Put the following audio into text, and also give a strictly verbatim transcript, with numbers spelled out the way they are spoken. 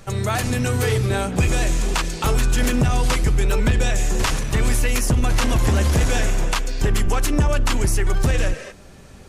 I'm riding in the rave now. Way back, I was dreaming, now I wake up in a Maybach. They was saying so much, I'ma feel like payback. They be watching how I do it, say replay that.